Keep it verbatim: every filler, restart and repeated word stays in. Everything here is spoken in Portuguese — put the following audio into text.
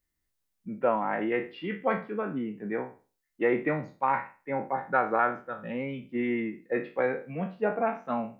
Então, aí é tipo aquilo ali, entendeu? E aí tem uns parques, tem o Parque das Aves também, que é tipo é um monte de atração.